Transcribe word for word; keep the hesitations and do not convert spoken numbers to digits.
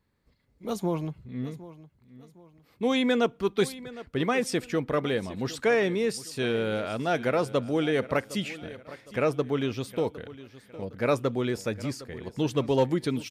Возможно, mm. возможно, возможно. Ну, именно, то есть, ну, именно, понимаете, в чем проблема? Мужская месть, она гораздо более практичная, гораздо более жестокая, вот, гораздо более садистская. Вот нужно было вытянуть